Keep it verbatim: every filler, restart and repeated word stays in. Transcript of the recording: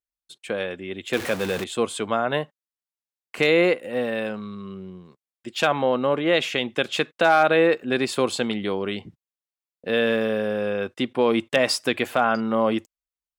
cioè di ricerca delle risorse umane, che ehm, diciamo non riesce a intercettare le risorse migliori, eh, tipo i test che fanno, i